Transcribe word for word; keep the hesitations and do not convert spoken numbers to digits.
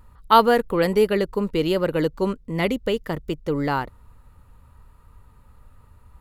அவர் குழந்தைகளுக்கும் பெரியவர்களுக்கும் நடிப்பைக் கற்பித்துள்ளார்.